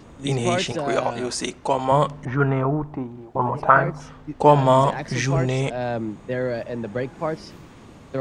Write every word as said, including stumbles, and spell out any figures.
Inhalation Creole. You see comment journée ou t'es one more time. Comment journée. Um, they're uh, in the break parts.